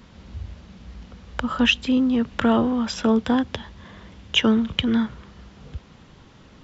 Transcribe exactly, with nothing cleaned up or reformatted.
похождения бравого солдата чонкина